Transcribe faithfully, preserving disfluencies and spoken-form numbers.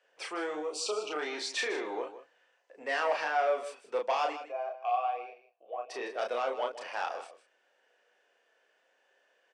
through surgeries to now have the body that I wanted, uh, that I want to have.